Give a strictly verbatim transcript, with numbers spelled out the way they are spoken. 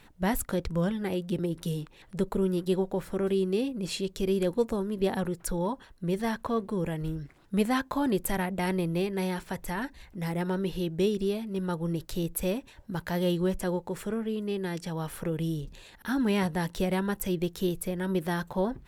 basketball na ingĩ mĩingĩ. Thukuru nyingĩ gũkũ bũrũri-inĩ nĩ ciĩkĩrĩire gũthomithia arutwo mĩthako ngũrani. Mĩthako nĩ taranda nene na ya bata, na arĩa mamĩhĩmbĩirie nĩ magunĩkĩte, makagĩa igweta gũkũ bũrũri-inĩ na nja wa bũrũri. Amwe ya athaki arĩa mateithĩkĩte na mĩthako